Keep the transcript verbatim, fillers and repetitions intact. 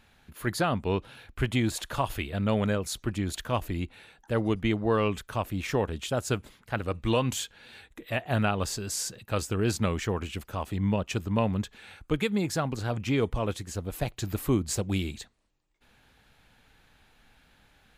for example, produced coffee and no one else produced coffee, there would be a world coffee shortage. That's a kind of a blunt analysis because there is no shortage of coffee much at the moment. But give me examples of how geopolitics have affected the foods that we eat.